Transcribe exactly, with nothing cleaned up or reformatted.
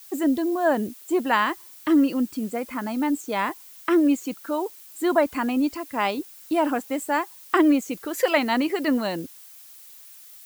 गोजोनदोंमोन जेब्ला आंनि उनथिंजाय थानाय मानसिया आंनि सिटखौ जोबाय थानायनि थाखाय एयार हस्टेसआ आंनि सिटखौ सोलायनानै होदोंमोन।